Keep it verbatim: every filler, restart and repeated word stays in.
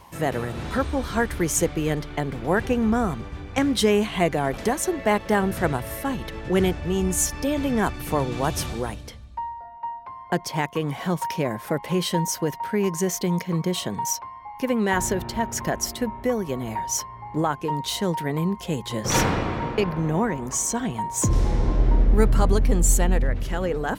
Veteran, Purple Heart recipient, and working mom, M J Hagar doesn't back down from a fight when it means standing up for what's right. Attacking healthcare for patients with pre-existing conditions, giving massive tax cuts to billionaires, locking children in cages, ignoring science. Republican Senator Kelly Loeffler